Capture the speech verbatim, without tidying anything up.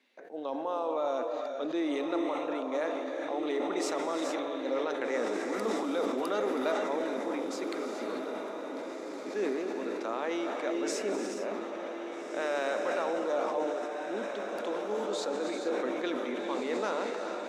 உங்கள் அம்மாவை வந்து என்ன பண்ணுறீங்க, அவங்கள எப்படி சமாளிக்கிறீங்கிறதெல்லாம் கிடையாது. உள்ளுக்குள்ள உணர்வில் அவங்களுக்கு ஒரு இன்செக்யூரிட்டி வந்து இது ஒரு தாய்க்கு அவசியம் இல்லை. பட் அவங்க அவங்க நூற்றுக்கு தொண்ணூறு சதவீத பெண்கள் இப்படி இருப்பாங்க. ஏன்னா